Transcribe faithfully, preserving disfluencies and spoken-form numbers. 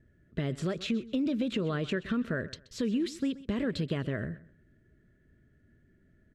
Beds let you individualize your comfort, so you sleep better together.